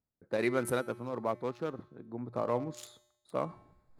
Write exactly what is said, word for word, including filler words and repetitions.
تقريبا سنة ألفين وأربعتاشر الجون بتاع راموس، صح؟